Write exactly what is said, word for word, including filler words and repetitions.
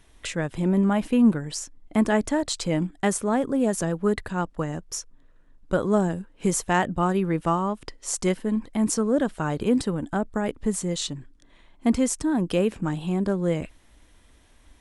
picture of him in my fingers, and I touched him as lightly as I would cobwebs. But lo, his fat body revolved, stiffened, and solidified into an upright position, and his tongue gave my hand a lick.